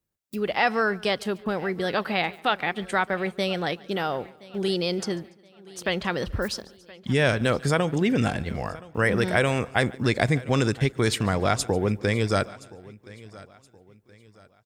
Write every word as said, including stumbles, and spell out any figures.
you would ever get to a point where you'd be like, okay, fuck, I have to drop everything and like, you know, lean into spending time with this person. Yeah, no, because I don't believe in that anymore, right? Mm-hmm. Like I don't, I like I think one of the takeaways from my last whirlwind thing is that